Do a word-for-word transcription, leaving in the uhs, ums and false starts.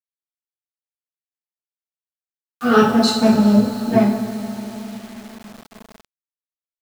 ああ、確かに。ね。